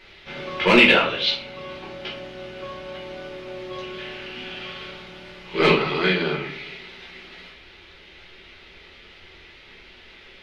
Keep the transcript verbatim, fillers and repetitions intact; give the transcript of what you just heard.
Twenty dollars. Well, I, uh...